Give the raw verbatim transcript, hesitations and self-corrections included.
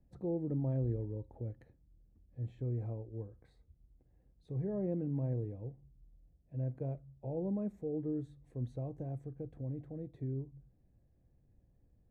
Let's go over to Mylio real quick and show you how it works. So here I am in Mylio, and I've got all of my folders from South Africa twenty twenty-two,